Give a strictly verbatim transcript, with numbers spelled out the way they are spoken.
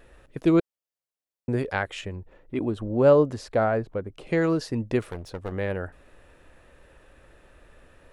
If there was the action, it was well disguised by the careless indifference of her manner.